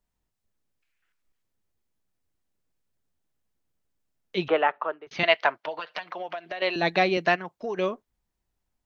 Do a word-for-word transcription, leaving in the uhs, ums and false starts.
Y que las condiciones tampoco están como para andar en la calle tan oscuro.